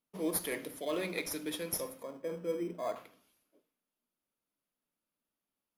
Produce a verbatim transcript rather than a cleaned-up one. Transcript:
hosted the following exhibitions of contemporary art.